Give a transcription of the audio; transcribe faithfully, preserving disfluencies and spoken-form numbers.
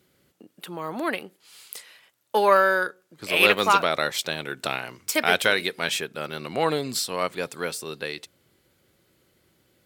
tomorrow morning. Or because eleven's about our standard time. Typically. I try to get my shit done in the mornings, so I've got the rest of the day.